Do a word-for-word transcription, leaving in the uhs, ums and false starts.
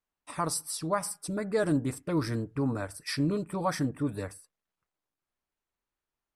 Teḥṛes teswaɛt ttmagaren-d ifeṭṭiwjen n tumert, cennun tuɣac n tudert.